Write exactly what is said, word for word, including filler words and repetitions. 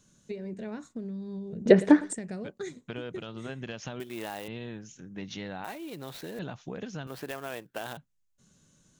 Fui a mi trabajo, no, Ya literal, está. se acabó. Pe- Pero de pronto tendrías habilidades de Jedi, no sé, de la fuerza, no sería una ventaja.